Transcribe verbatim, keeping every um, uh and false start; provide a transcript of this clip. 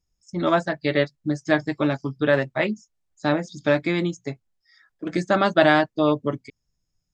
si no vas a querer mezclarte con la cultura del país, ¿sabes? Pues ¿para qué viniste? Porque está más barato, porque